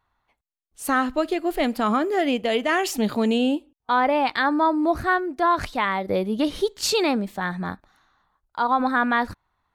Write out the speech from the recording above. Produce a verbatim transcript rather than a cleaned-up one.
صحبا که گفت امتحان داری، داری درس میخونی؟ آره، اما مخم داغ کرده دیگه، هیچی نمیفهمم. آقا محمد